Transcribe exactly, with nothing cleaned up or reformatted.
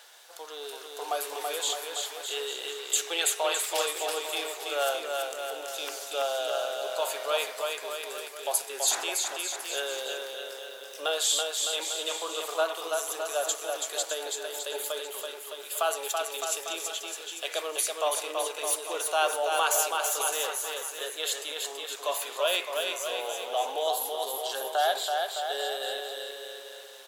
por, por mais uma vez, eh, desconheço qual foi o motivo, da, o motivo da, do coffee break que, que possa ter existido, eh, mas, mas em, em apoio da verdade, todas as entidades públicas têm, têm feito e fazem este tipo de iniciativas. A Câmara Municipal tem-se coartado ao máximo a fazer este tipo de coffee break, ou de almoço, ou de jantares.